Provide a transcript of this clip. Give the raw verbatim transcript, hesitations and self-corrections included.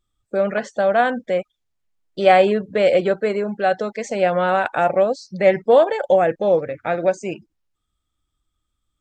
fui a un restaurante y ahí ve- yo pedí un plato que se llamaba arroz del pobre o al pobre, algo así.